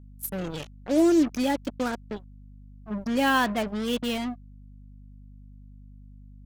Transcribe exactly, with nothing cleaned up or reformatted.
Э, Он для теплоты, для доверия.